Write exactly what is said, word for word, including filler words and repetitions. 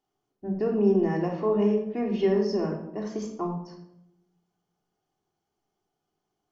Domine la forêt pluvieuse persistante.